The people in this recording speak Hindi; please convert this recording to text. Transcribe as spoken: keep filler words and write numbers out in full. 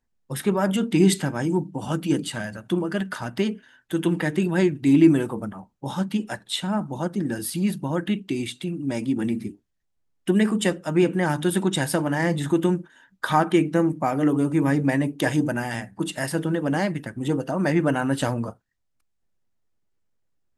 उसके बाद जो टेस्ट था भाई वो बहुत ही अच्छा आया था। तुम अगर खाते तो तुम कहते कि भाई डेली मेरे को बनाओ। बहुत ही अच्छा, बहुत ही लजीज, बहुत ही टेस्टी मैगी बनी थी। तुमने कुछ अप- अभी अपने हाथों से कुछ ऐसा बनाया है जिसको तुम खा के एकदम पागल हो गए हो कि भाई मैंने क्या ही बनाया है? कुछ ऐसा तुमने बनाया है अभी तक? मुझे बताओ, मैं भी बनाना चाहूंगा।